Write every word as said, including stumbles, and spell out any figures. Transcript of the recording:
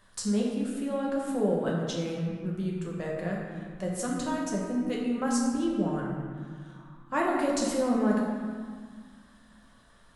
To make you feel like a fool, Emma Jane, rebuked Rebecca, that sometimes I think that you must be one. I don't get to feeling like